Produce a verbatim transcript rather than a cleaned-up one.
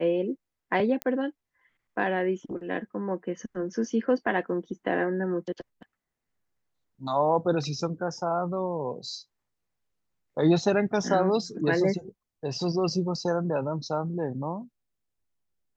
él, a ella, perdón, para disimular como que son sus hijos para conquistar a una muchacha. No, pero sí son casados. Ellos eran Ah, casados y ¿cuál esos, es? esos dos hijos eran de Adam Sandler, ¿no?